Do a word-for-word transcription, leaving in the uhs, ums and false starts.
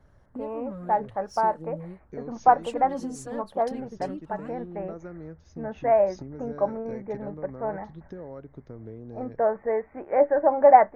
Sí, está, está el parque. Es Eu un sei, parque eu grandísimo que habilitan acredito, para que né? em entre, embasamento no científico, sé, sim, mas cinco é, é mil, diez aquele mil personas. negócio é tudo teórico também, né? Entonces, sí, esos son gratis.